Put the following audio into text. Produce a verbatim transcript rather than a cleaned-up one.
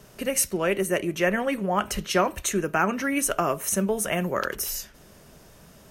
An exploit is that you generally want to jump to the boundaries of symbols and words.